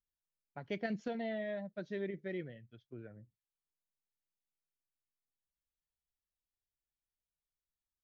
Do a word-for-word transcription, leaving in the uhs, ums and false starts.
Ma che canzone facevi riferimento, scusami?